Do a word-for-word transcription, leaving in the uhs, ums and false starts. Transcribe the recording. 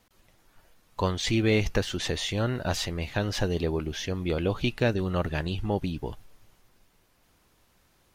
Concibe esta sucesión a semejanza de la evolución biológica de un organismo vivo.